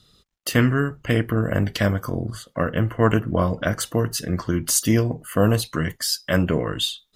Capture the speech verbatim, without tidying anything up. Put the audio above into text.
Timber, paper and chemicals are imported while exports include steel, furnace bricks and doors.